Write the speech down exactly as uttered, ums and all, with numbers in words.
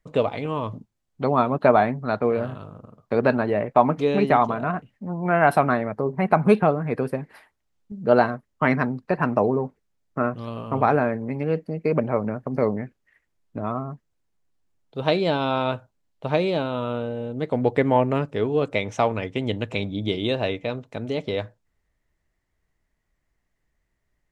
Cơ bản đúng không? Đúng rồi, mức cơ bản là tôi ờ, À, tự tin là vậy. Còn mấy ghê mấy vậy trò mà nó trời. nó ra sau này mà tôi thấy tâm huyết hơn á thì tôi sẽ gọi là hoàn thành cái thành tựu luôn. À, không Ờ, phải là những, những, cái, những cái bình thường nữa, thông thường nữa đó. tôi thấy ờ, tôi thấy ờ, mấy con Pokemon nó kiểu càng sau này cái nhìn nó càng dị dị á thầy, cảm cảm giác vậy á.